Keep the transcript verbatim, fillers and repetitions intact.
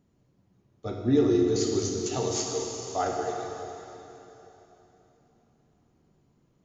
But really, this was the telescope vibrating.